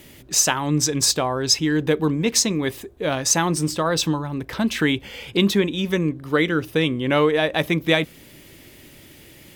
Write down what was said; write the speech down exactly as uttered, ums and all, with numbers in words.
sounds and stars here that we're mixing with uh, sounds and stars from around the country into an even greater thing. You know, I, I think the idea